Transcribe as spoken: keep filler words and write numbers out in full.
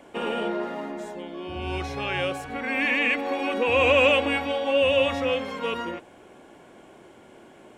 Слушая скрипку дамы в ложах златых.